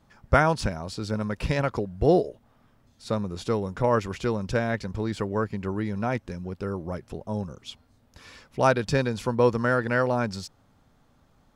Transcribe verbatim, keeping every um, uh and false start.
bounce houses and a mechanical bull. Some of the stolen cars were still intact, and police are working to reunite them with their rightful owners. Flight attendants from both American Airlines and